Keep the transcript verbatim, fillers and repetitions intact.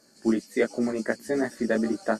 pulizia, comunicazione e affidabilità